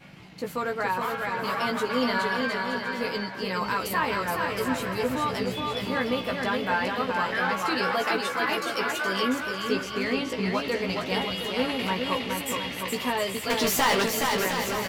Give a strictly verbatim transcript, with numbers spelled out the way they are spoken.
to photograph, to photograph you know, Angelina, Angelina in, you know, outside or whatever. Isn't she beautiful? And hair and makeup done by blah, blah, blah, in my studio. Like, I try to explain the experience and what they're going to get through my posts. Because, like you said, with